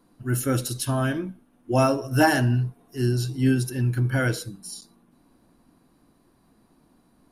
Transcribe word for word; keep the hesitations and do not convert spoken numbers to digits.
refers to time, while than is used in comparisons.